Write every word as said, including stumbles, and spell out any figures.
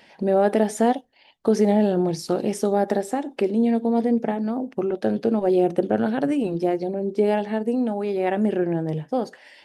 Me va a atrasar cocinar el almuerzo. Eso va a atrasar que el niño no coma temprano, por lo tanto no va a llegar temprano al jardín. Ya yo no llegar al jardín, no voy a llegar a mi reunión de las dos.